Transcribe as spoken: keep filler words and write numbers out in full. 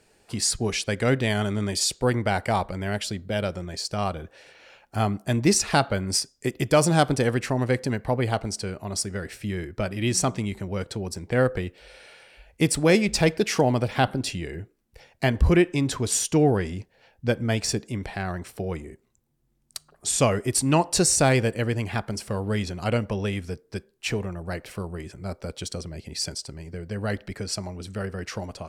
swoosh, they go down and then they spring back up and they're actually better than they started. Um, and this happens, it, it doesn't happen to every trauma victim. It probably happens to, honestly, very few, but it is something you can work towards in therapy. It's where you take the trauma that happened to you and put it into a story that makes it empowering for you. So it's not to say that everything happens for a reason. I don't believe that the children are raped for a reason. That that just doesn't make any sense to me. They're, they're raped because someone was very, very traumatized